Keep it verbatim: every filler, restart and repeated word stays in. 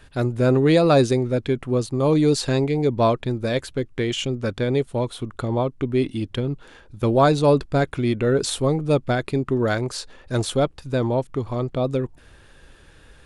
and then realizing that it was no use hanging about in the expectation that any fox would come out to be eaten, the wise old pack leader swung the pack into ranks and swept them off to hunt other